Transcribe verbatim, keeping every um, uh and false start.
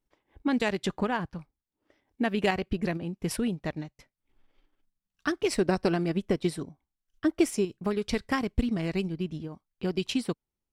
mangiare cioccolato, navigare pigramente su internet. Anche se ho dato la mia vita a Gesù, anche se voglio cercare prima il regno di Dio e ho deciso